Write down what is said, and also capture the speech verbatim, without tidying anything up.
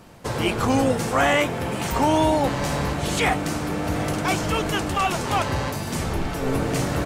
Be cool, Frank. Be cool. Shit! Hey, shoot this motherfucker!